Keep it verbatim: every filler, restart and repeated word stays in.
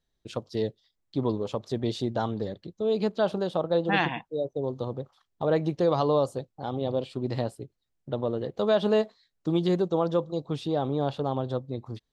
সবচেয়ে কি বলবো সবচেয়ে বেশি দাম দেয় আর কি। তো এই ক্ষেত্রে আসলে সরকারি জব হ্যাঁ একটু হ্যাঁ পিছিয়ে আছে বলতে হবে। আবার একদিক থেকে ভালো আছে, আমি আবার সুবিধায় আছি, এটা বলা যায়। তবে আসলে তুমি যেহেতু তোমার জব নিয়ে খুশি, আমিও আসলে আমার জব নিয়ে খুশি।